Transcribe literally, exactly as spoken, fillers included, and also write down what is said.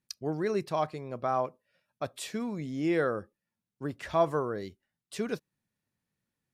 we're really talking about a two-year recovery, two to